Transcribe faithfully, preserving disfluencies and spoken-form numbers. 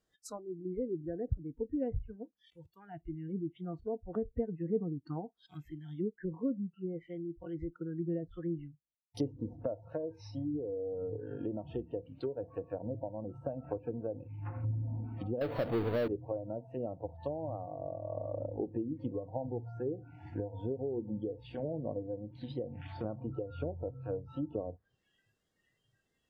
sans négliger le bien-être des populations. Pourtant, la pénurie des financements pourrait perdurer dans le temps, un scénario que redoute le F M I pour les économies de la sous-région. Qu'est-ce qui se passerait si euh, les marchés de capitaux restaient fermés pendant les cinq prochaines années? Je dirais que ça poserait des problèmes assez importants à, aux pays qui doivent rembourser leurs euro-obligations dans les années qui viennent. C'est l'implication, ça serait aussi qu'il y aurait